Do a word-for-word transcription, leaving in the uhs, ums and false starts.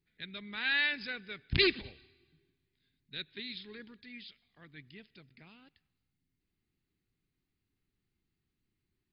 in the minds of the people that these liberties are the gift of God?